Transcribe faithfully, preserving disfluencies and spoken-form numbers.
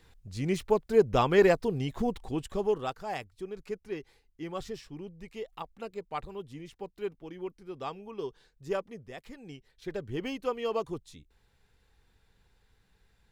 জিনিসপত্রের দামের এত নিখুঁত খোঁজখবর রাখা একজনের ক্ষেত্রে এ মাসের শুরুর দিকে আপনাকে পাঠানো জিনিসপত্রের পরিবর্তিত দামগুলো যে আপনি দেখেননি সেটা ভেবেই তো আমি অবাক হচ্ছি।